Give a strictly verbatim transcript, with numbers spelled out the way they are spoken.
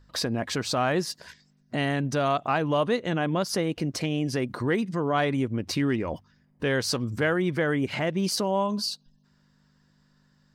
and exercise. And uh, I love it. And I must say it contains a great variety of material. There's some very, very heavy songs.